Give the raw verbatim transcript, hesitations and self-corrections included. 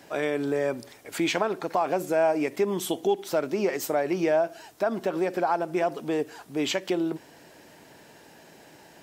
في شمال قطاع غزة يتم سقوط سردية إسرائيلية تم تغذية العالم بها بشكل